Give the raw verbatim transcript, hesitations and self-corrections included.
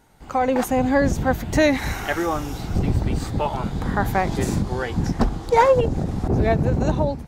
Carly was saying hers is perfect too. Everyone seems to be spot on. Perfect. Which is great. Yay! So yeah, the, the whole